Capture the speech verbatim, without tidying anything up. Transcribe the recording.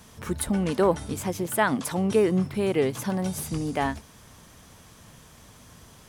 부총리도 사실상 정계 은퇴를 선언했습니다.